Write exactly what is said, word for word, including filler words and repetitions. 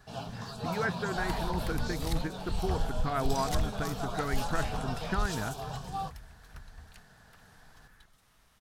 The U S donation also signals its support for Taiwan in the face of growing pressure from China